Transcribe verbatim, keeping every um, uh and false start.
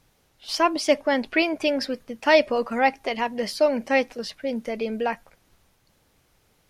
Subsequent printings with the typo corrected have the song titles printed in black.